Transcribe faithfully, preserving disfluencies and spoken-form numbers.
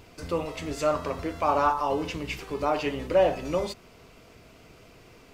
Estou otimizando para preparar a última dificuldade ali em breve. Não